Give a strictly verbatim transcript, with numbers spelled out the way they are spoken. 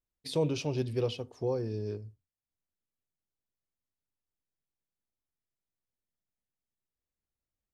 Question de changer de ville à chaque fois et